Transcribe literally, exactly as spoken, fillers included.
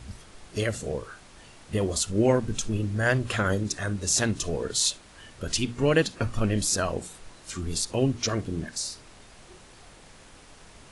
Therefore, there was war between mankind and the centaurs, but he brought it upon himself through his own drunkenness.